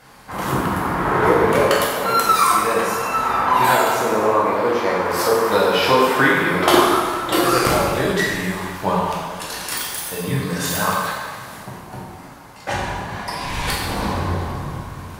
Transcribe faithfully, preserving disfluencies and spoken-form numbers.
You haven't seen the one on the other channel, so the short preview is it all new to you? Well, then you missed out.